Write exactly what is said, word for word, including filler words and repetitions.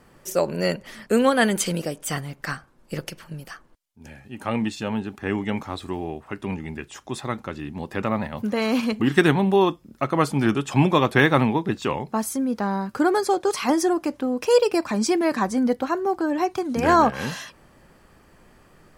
수 없는 응원하는 재미가 있지 않을까 이렇게 봅니다. 네, 이 강은비 씨 하면 이제 배우 겸 가수로 활동 중인데 축구 사랑까지 뭐 대단하네요. 네. 뭐 이렇게 되면 뭐 아까 말씀드려도 전문가가 돼가는 거겠죠. 맞습니다. 그러면서도 자연스럽게 또 K리그에 관심을 가지는데 또 한몫을 할 텐데요. 네네.